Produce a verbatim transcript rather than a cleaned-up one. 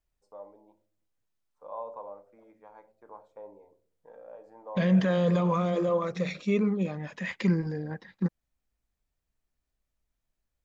تسمع مني. فاه طبعا في في حاجات كتير وحشاني يعني. آه، عايزين نقعد يعني انت نتكلم لو ه- لو هتحكي ل- يعني هتحكي ال- هتحكي